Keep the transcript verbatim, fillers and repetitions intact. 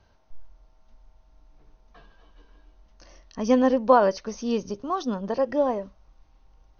а я на рыбалочку съездить можно дорогая